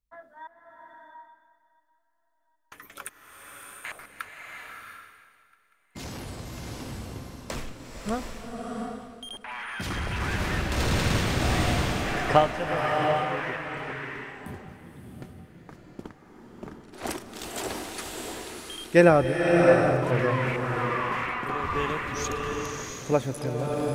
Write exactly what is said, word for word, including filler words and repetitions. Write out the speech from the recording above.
Hı? Kalçada. Gel abi. Flash atıyorlar.